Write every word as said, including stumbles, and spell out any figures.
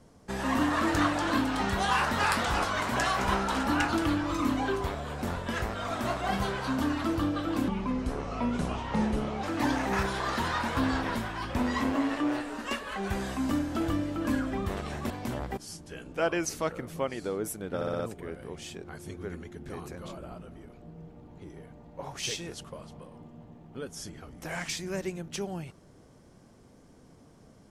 That is fucking funny, though, isn't it? Uh, that's good. Oh shit! I think we better make a Dawn Guard out of you. Here. Oh shit! Take this crossbow. Let's see how you. They're actually letting him join.